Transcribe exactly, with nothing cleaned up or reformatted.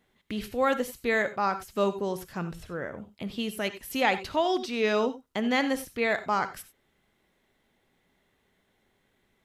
before the spirit box vocals come through. And he's like, see, I told you. And then the spirit box